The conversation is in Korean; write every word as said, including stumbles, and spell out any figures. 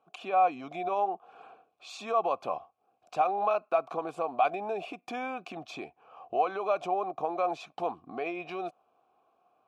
키아 유기농 씨어버터, 장맛닷컴에서 맛있는 히트 김치, 원료가 좋은 건강식품 메이준